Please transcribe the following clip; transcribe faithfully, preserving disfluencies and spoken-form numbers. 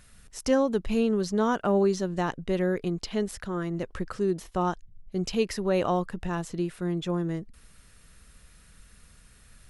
Still, the pain was not always of that bitter, intense kind that precludes thought and takes away all capacity for enjoyment.